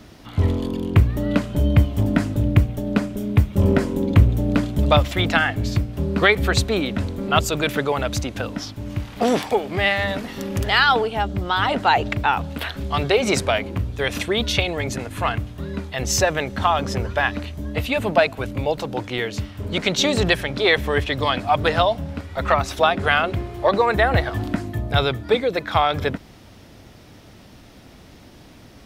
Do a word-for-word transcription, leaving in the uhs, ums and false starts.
About three times. Great for speed, not so good for going up steep hills. Oh, man. Now we have my bike up. On Daisy's bike, there are three chain rings in the front and seven cogs in the back. If you have a bike with multiple gears, you can choose a different gear for if you're going up a hill, across flat ground, or going down a hill. Now, the bigger the cog, the